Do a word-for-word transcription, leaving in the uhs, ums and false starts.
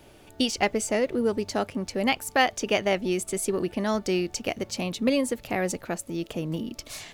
Each episode, we will be talking to an expert to get their views to see what we can all do to get the change millions of carers across the U K need.